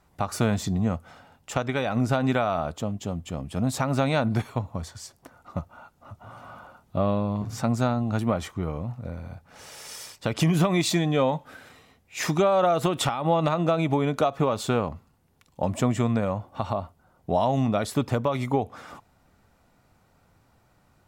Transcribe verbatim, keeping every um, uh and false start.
박서연 씨는요. 차디가 양산이라 점점점 저는 상상이 안 돼요. 하셨습니다. 어, 상상하지 마시고요. 네. 자, 김성희 씨는요. 휴가라서 잠원 한강이 보이는 카페 왔어요. 엄청 좋네요. 하하. 와우, 날씨도 대박이고